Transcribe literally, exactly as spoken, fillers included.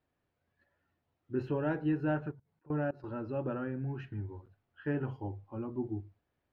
به سرعت یه ظرف پر از غذا برای موش می‌برد. خیلی خوب، حالا بگو.